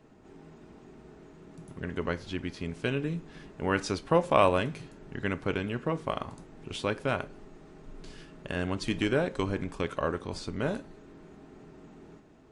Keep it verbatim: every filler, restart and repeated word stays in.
We're going to go back to G B T Infinity, and where it says profile link, you're going to put in your profile, just like that. And once you do that, go ahead and click Article Submit.